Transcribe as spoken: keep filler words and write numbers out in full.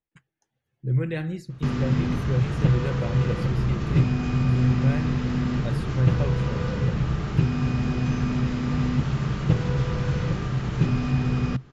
Le modernisme islamique fleurit déjà parmi la société musulmane à Sumatra occidentale.